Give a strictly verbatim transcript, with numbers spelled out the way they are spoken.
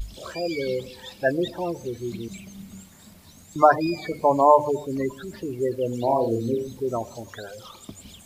le, la naissance de Jésus. Marie, cependant, retenait tous ces événements et les méditait dans son cœur.